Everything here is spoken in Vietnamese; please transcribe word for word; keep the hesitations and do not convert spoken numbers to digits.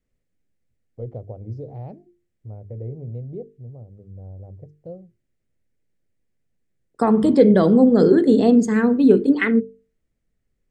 với cả quản lý dự án, mà cái đấy mình nên biết nếu mà mình là làm tester. Còn cái trình độ ngôn ngữ thì em sao, ví dụ tiếng Anh?